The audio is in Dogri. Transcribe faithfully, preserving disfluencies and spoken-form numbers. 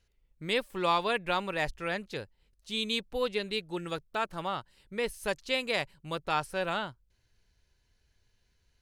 में फ्लावर ड्रम रैस्टोरैंट च चीनी भोजन दी गुणवत्ता थमां में सच्चें गै मतासर आं।